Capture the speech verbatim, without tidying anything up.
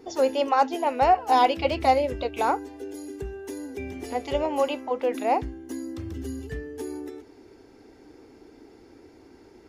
So இதே மாதிரி நம்ம அடிக்கடி கிளறி விட்டுக்கலாம். நான் திரும்ப மூடி போட்டுடுறேன்.